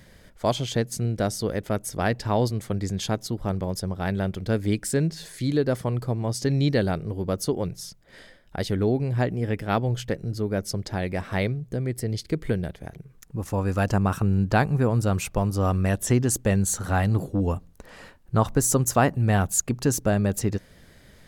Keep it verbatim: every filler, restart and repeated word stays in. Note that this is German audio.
Forscher schätzen, dass so etwa zweitausend von diesen Schatzsuchern bei uns im Rheinland unterwegs sind. Viele davon kommen aus den Niederlanden rüber zu uns. Archäologen halten ihre Grabungsstätten sogar zum Teil geheim, damit sie nicht geplündert werden. Bevor wir weitermachen, danken wir unserem Sponsor Mercedes-Benz Rhein-Ruhr. Noch bis zum zweiten März gibt es bei Mercedes